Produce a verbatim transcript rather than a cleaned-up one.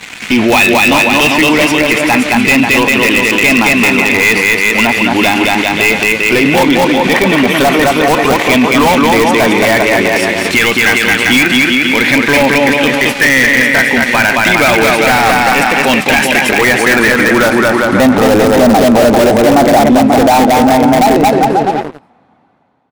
Igual, igual, no, dos figuras que están dentro del esquema de lo que es una figura de Playmobil. Déjenme mostrarles otro ejemplo de esta idea que quiero transmitir. Por ejemplo, este, esta comparativa o esta, este contraste que voy a hacer de figuras dentro del esquema, dentro del esquema que da